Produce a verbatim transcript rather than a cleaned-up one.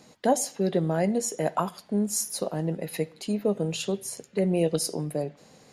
Das würde meines Erachtens zu einem effektiveren Schutz der Meeresumwelt.